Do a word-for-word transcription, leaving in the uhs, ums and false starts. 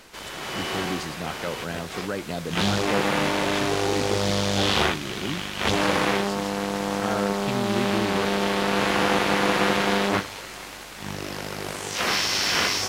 before he loses knockout round. So right now, the knockout round uh, can legally work.